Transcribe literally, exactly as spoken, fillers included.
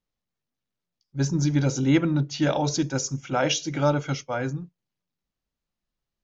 Wissen Sie, wie das lebende Tier aussieht, dessen Fleisch Sie gerade verspeisen?